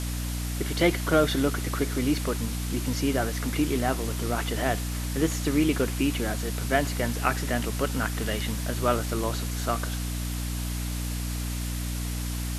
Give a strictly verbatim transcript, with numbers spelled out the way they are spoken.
If you take a closer look at the quick release button, you can see that it's completely level with the ratchet head. Now this is a really good feature as it prevents against accidental button activation as well as the loss of the socket.